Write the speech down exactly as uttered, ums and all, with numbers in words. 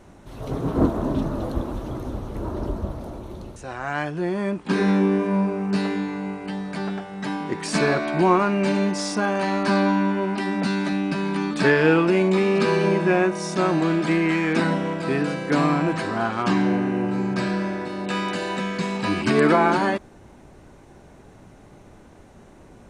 Silent room, except one sound telling me that someone dear is gonna drown. And here I